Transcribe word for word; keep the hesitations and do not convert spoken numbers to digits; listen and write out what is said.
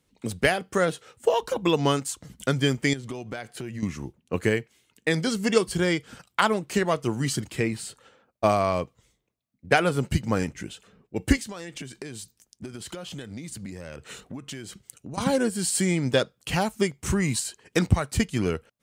It's bad press for a couple of months, and then things go back to usual, okay? In this video today, I don't care about the recent case. Uh, that doesn't pique my interest. What piques my interest is the discussion that needs to be had, which is, why does it seem that Catholic priests in particular